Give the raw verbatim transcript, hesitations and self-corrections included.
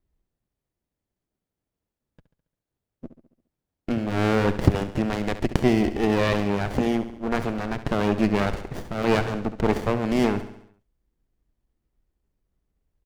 No, excelente. Imagínate que eh, hace una semana acabé de llegar, estaba viajando por Estados Unidos.